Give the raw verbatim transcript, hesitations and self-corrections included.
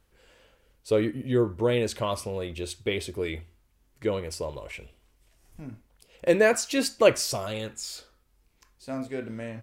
So your, your brain is constantly just basically going in slow motion. Hmm. And that's just like science. Sounds good to me.